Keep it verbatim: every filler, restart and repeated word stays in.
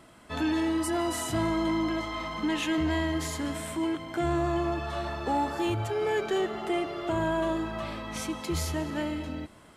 Plus ensemble, ma jeunesse fout le camp au rythme de tes pas. Si tu savais